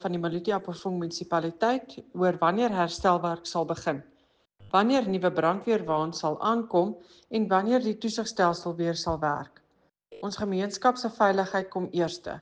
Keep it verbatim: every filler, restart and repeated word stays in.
van die Maluti-Appelvang munisipaliteit oor wanneer herstelwerk sal begin, wanneer nuwe brandweerwaans sal aankom en wanneer die toesigstelsel weer sal werk. Ons gemeenskap se veiligheid kom eerste.